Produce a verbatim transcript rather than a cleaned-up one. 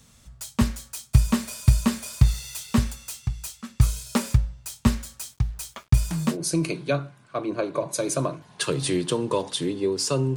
星期一，下面係國際新聞。隨住中國主要新